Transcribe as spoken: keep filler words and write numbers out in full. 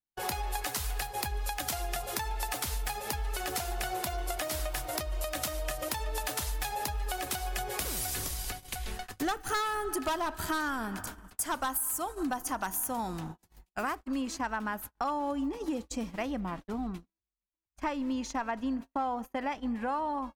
لبخند با لبخند، تبسم با تبسم، رد می شوم از آینه چهره مردم. طی می شود این فاصله این راه،